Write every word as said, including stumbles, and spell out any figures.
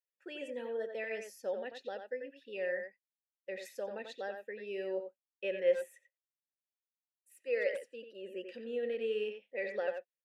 please know that there is so much love for you here. There's so much love for you in this Spirit Speakeasy community. There's love